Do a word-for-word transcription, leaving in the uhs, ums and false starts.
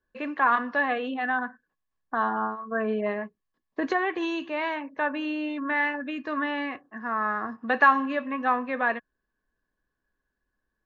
लेकिन काम तो है ही है ना। हाँ वही है। तो चलो ठीक है, कभी मैं भी तुम्हें हाँ बताऊंगी अपने गांव के बारे में।